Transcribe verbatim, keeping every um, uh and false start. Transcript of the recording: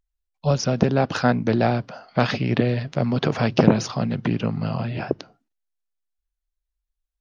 آزاده لبخند به لب و خیره و متفکر از خانه بیرون می‌آید.